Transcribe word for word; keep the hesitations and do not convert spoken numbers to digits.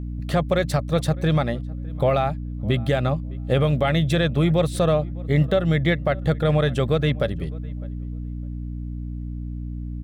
ପରୀକ୍ଷା ପରେ ଛାତ୍ରଛାତ୍ରୀମାନେ କଳା, ବିଜ୍ଞାନ ଏବଂ ବାଣିଜ୍ୟରେ ଦୁଇ ବର୍ଷର ଇଣ୍ଟରମିଡିଏଟ୍ ପାଠ୍ୟକ୍ରମରେ ଯୋଗ ଦେଇପାରିବେ।